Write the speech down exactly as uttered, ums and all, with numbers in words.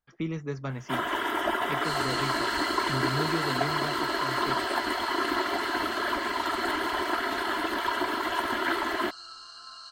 perfiles desvanecidos, ecos de risas, murmullo de lenguas extranjeras.